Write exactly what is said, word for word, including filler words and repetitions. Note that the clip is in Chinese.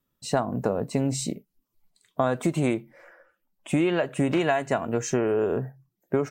享的惊喜。呃，具体举例来举例来讲，就是比如